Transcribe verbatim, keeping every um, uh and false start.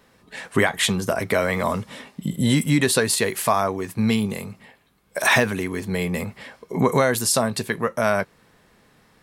reactions that are going on. You, you'd associate fire with meaning, heavily with meaning, whereas the scientific uh,